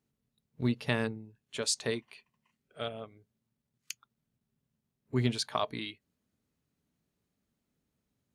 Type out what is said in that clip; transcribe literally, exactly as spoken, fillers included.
we can just take, um, we can just copy